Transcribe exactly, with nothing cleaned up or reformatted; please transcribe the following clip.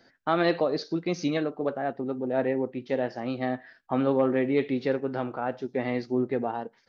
हाँ मैंने स्कूल के सीनियर लोग को बताया तो लोग बोले अरे वो टीचर ऐसा ही है, हम लोग ऑलरेडी टीचर को धमका चुके हैं स्कूल के बाहर।